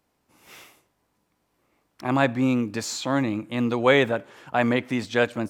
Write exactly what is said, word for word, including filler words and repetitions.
Am I being discerning in the way that I make these judgments?